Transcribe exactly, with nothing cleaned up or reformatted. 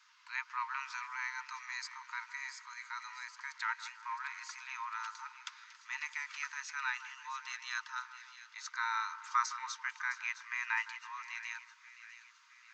तो ये प्रॉब्लम ज़रूर आएगा। तो मैं इसको करके इसको दिखा दूँगा। इसका चार्जिंग प्रॉब्लम इसीलिए हो रहा था। मैंने क्या किया था, इसका नाइनटीन वोल्ट दे दिया था, इसका फास्ट मॉस्फेट का गेट में नाइनटीन वोल्ट दे दिया।